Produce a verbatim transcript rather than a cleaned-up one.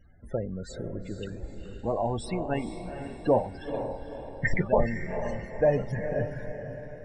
famous, who would you be? Well, I was thinking, God. God. Then, then